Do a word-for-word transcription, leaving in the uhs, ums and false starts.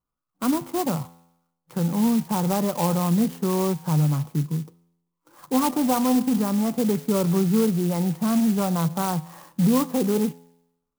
اما چرا؟ چون اون سرور آرامش و سلامتی بود. او حتی زمانی که جمعیت بسیار بزرگی یعنی چند هزار نفر دور تا دورش